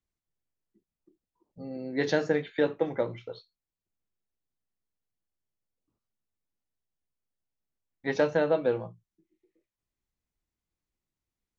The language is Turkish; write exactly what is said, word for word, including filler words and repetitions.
Hmm, geçen seneki fiyatta mı kalmışlar? Geçen seneden beri mi?